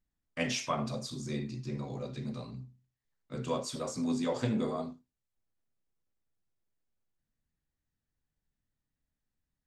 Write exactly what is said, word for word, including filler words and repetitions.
entspannter zu sehen, die Dinge oder Dinge dann äh, dort zu lassen, wo sie auch hingehören.